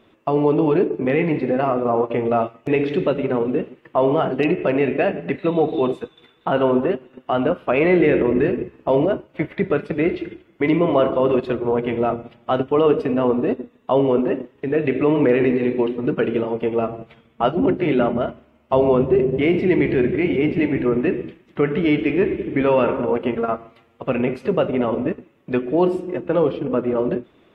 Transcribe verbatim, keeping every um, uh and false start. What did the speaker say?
அவங்க வந்து ஒரு மெரைன் இன்ஜினியராக ஆகலாம். ஓகேங்களா. நெக்ஸ்ட் பார்த்தீங்கன்னா வந்து அவங்க ஆல்ரெடி பண்ணியிருக்க டிப்ளமோ கோர்ஸ் அதில் வந்து அந்த ஃபைனல் இயர் வந்து அவங்க ஃபிஃப்டி பர்சன்டேஜ் மினிமம் மார்க்காவது வச்சுருக்கணும். ஓகேங்களா. அது போல் வச்சுருந்தா வந்து அவங்க வந்து இந்த டிப்ளமோ மெரைன் இன்ஜினியரிங் கோர்ஸ் வந்து படிக்கலாம். ஓகேங்களா. அது மட்டும் இல்லாமல் அவங்க வந்து ஏஜ் லிமிட் இருக்குது. ஏஜ் லிமிட் வந்து டுவெண்ட்டி எயிட்டுக்கு பிலோவாக இருக்கணும். ஓகேங்களா. அப்புறம் நெக்ஸ்ட் பார்த்தீங்கன்னா வந்து இந்த கோர்ஸ் எத்தனை வருஷம்னு பார்த்தீங்கன்னா வந்து